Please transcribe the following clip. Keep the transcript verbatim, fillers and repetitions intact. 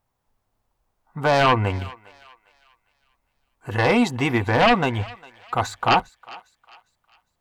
Vēlniņi. Reiz divi vēlneņi, kas katrs